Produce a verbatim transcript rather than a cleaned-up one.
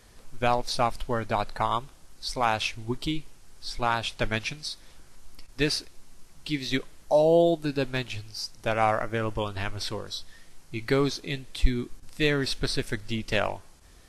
valvesoftware.com slash wiki slash dimensions. This gives you all the dimensions that are available in HamaSource. It goes into very specific detail.